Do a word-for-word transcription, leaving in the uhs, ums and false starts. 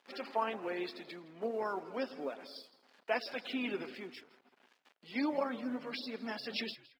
to find ways to do more with less. That's the key to the future. You are University of Massachusetts.